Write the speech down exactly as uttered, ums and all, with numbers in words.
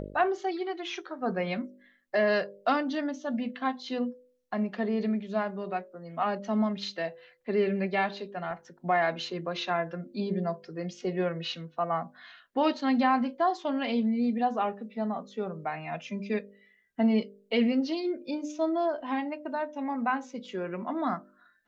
Ben mesela yine de şu kafadayım. Ee, önce mesela birkaç yıl hani kariyerimi güzel bir odaklanayım. Aa, tamam işte kariyerimde gerçekten artık bayağı bir şey başardım. İyi bir noktadayım. Seviyorum işimi falan. Boyutuna geldikten sonra evliliği biraz arka plana atıyorum ben ya. Çünkü hani evleneceğim insanı her ne kadar tamam ben seçiyorum ama